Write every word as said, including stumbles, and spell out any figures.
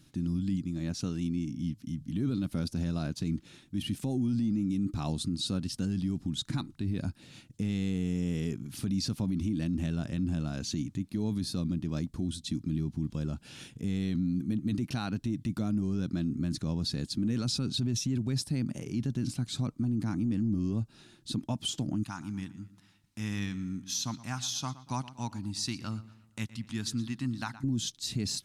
den udligning, og jeg sad egentlig i, i, i løbet af den første halvleg og tænkte, hvis vi får udligning inden pausen, så er det stadig Liverpools kamp, det her. Øh, fordi så får vi en helt anden halvleg, anden halvleg at se. Det gjorde vi så, men det var ikke positivt med Liverpool-briller. Øh, men, men det er klart, at det, det gør noget, at man, man skal op og satse. Men ellers så, så vil jeg sige, at West Ham er et af den slags hold, man en gang imellem møder, som opstår en gang imellem, øh, som er så godt organiseret, at de bliver sådan lidt en lakmustest